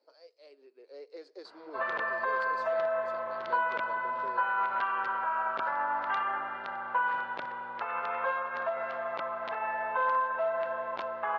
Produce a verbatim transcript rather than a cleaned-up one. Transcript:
Es, es muy... Es, es, es,